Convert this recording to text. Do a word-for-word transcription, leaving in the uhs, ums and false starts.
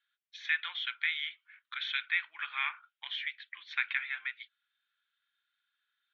C'est dans ce pays que se déroulera ensuite toute sa carrière médicale.